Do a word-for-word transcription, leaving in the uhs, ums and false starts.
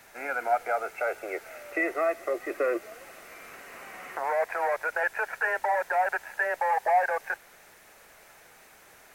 Yeah, there might be others chasing you. Cheers, mate. Talk to you soon. Roger, roger. Now, just stand by, David. Stand by, wait. I'll just...